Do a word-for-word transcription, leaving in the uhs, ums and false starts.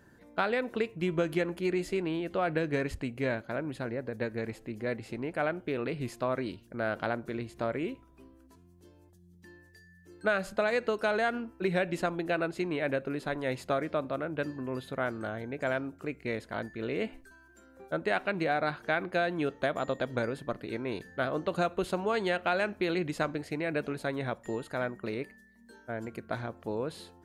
Kalian klik di bagian kiri sini, itu ada garis tiga. Kalian bisa lihat ada garis tiga di sini. Kalian pilih history. Nah, kalian pilih history. Nah, setelah itu kalian lihat di samping kanan sini ada tulisannya history, tontonan, dan penelusuran. Nah, ini kalian klik guys, kalian pilih. Nanti akan diarahkan ke new tab atau tab baru seperti ini. Nah, untuk hapus semuanya, kalian pilih di samping sini ada tulisannya hapus. Kalian klik. Nah, ini kita hapus.